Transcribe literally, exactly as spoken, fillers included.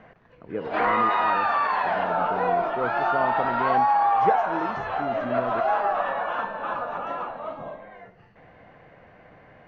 We have a brand new artist that's going to be joining us. First, the song coming in, just released through Gmail.